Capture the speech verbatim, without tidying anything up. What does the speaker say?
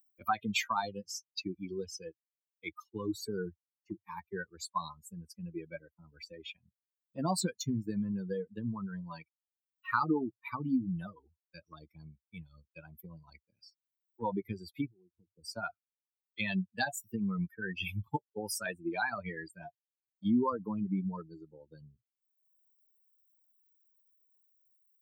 if I can try to, to elicit a closer to accurate response, then it's going to be a better conversation. And also it tunes them into their, them wondering like, how do, how do you know that like I'm, you know, that I'm feeling like this? Well, because as people, we pick this up. And that's the thing we're encouraging both sides of the aisle here is that you are going to be more visible than